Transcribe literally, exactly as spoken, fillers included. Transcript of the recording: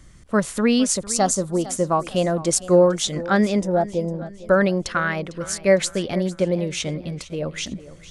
For three successive weeks the volcano disgorged an uninterrupted burning tide with scarcely any diminution into the ocean.